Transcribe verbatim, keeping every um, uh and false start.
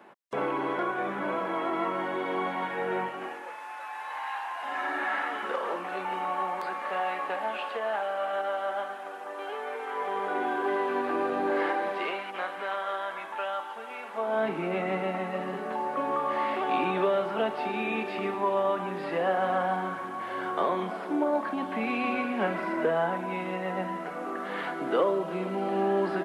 День над нами проплывает, и возвратить его нельзя. Он смолкнет и растает долгой музыкой.